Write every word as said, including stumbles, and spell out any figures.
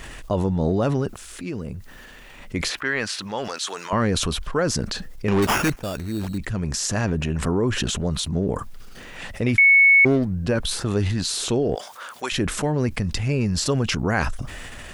of a malevolent feeling. He experienced moments when Marius was present, in which he thought he was becoming savage and ferocious once more. And he felt the depths of his soul, which had formerly contained so much wrath,